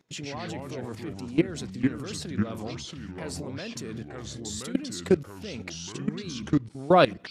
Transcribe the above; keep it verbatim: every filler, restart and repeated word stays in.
teaching logic for over fifty years at the university level, has lamented students could think, read, write,